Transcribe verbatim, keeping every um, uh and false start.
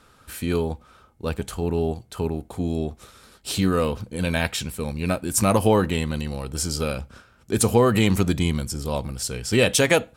feel like a total, total cool hero in an action film. You're not. It's not a horror game anymore. This is a. It's a horror game for the demons, is all I'm going to say. So yeah, check out